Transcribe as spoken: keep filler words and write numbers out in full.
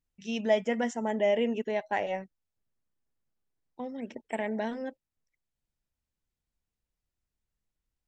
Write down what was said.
lagi belajar bahasa Mandarin gitu ya Kak ya. Oh my God, keren banget.